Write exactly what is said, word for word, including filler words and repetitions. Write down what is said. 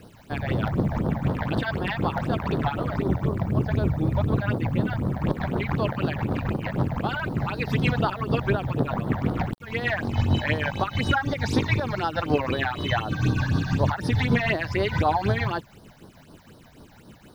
अच्छा मैं वहाँ से आपको दिखा रहा हूँ, ऐसे ऊपर ऊपर से अगर गुंबद वगैरह देखे ना तो कंप्लीट तौर पर लाइटिंग की गई है। बस आगे सिटी में दाखिल होता फिर आपको दिखाता हूँ। तो ये पाकिस्तान के एक सिटी का मनाजर बोल रहे हैं आप यहाँ, तो हर सिटी में ऐसे ही गाँव में भी